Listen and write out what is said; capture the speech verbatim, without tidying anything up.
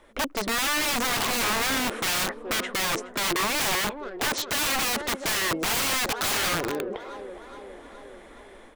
picked as many as I had room for, which was thirty-one, and started off to find Wild Island.